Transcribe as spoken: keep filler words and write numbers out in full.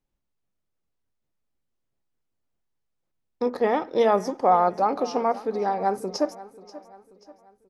Okay, ja, super. Danke schon mal für die ganzen Tipps.